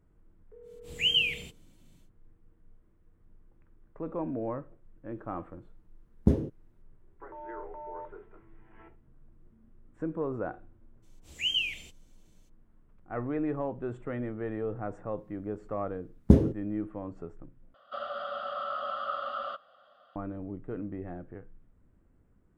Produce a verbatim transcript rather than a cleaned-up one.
Click on More and Conference. Press zero for assistance. Simple as that. I really hope this training video has helped you get started with your new phone system. And we couldn't be happier.